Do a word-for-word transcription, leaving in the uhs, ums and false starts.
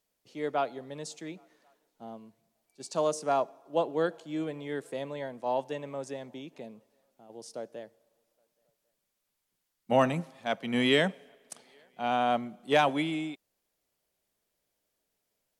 hear about your ministry. Um, just tell us about what work you and your family are involved in in Mozambique, and uh, we'll start there. Morning. Happy New Year. Um, yeah, we